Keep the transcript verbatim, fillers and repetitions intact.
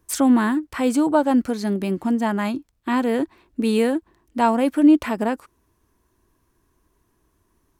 श्रमआ थाइजौ बागानफोरजों बेंखनजानाय आरो बेयो दावरायफोरनि थाग्रा खुलि।